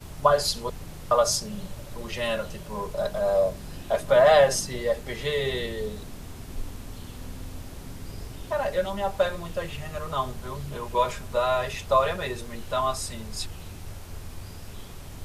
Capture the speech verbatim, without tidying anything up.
Mas se você fala assim, o gênero tipo é, é, F P S, R P G... Cara, eu não me apego muito a gênero não, viu? Eu gosto da história mesmo, então assim...